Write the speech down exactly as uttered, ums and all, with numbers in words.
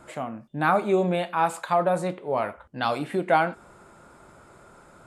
Now you may ask, how does it work? Now if you turn